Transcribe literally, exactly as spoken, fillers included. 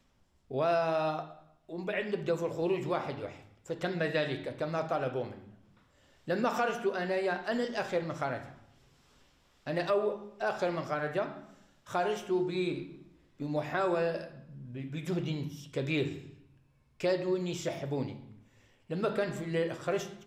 ومن بعد نبدأ في الخروج واحد واحد، فتم ذلك كما طلبوا مني. لما خرجت أنايا أنا الأخير من خرج، أنا أو آخر من خرج، خرجت بمحاولة بجهد كبير، كادوا أن يسحبوني. لما كان في خرجت